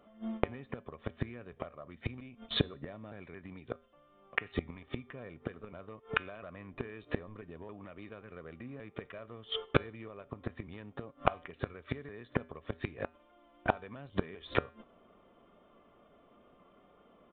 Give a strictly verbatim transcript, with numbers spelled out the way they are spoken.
En esta profecía de Parravicini, se lo llama el redimido, que significa el perdonado. Claramente este hombre llevó una vida de rebeldía y pecados, previo al acontecimiento al que se refiere esta profecía. Además de esto,